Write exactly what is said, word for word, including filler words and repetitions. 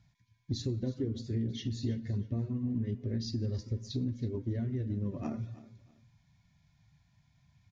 I soldati austriaci si accamparono nei pressi della stazione ferroviaria di Novara.